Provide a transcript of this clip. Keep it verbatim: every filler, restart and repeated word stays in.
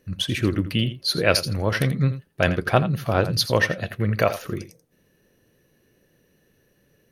und Psychologie zuerst in Washington beim bekannten Verhaltensforscher Edwin Guthrie.